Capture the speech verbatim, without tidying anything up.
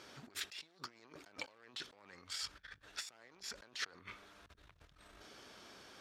with teal green and orange awnings, signs and trim.